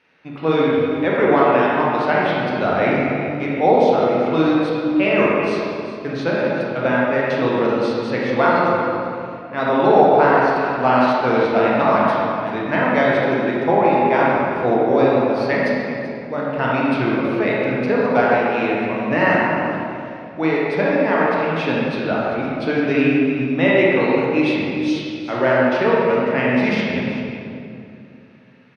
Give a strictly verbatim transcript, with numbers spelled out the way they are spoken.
include everyone in our conversation today, it also includes parents concerned about their children's sexuality. Now, the law passed last Thursday night, and it now goes to the Victorian Government for royal assent. It won't come into effect until about a year from now. We're turning our attention today to the medical issues around children transitioning